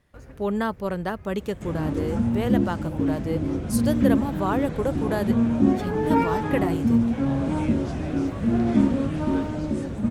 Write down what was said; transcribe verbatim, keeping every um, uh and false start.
பொண்ணா பிறந்தா படிக்க கூடாது, வேலை பார்க்க கூடாது, சுதந்திரமா வாழக்கூட கூடாது. என்ன வாழ்க்கடா இது?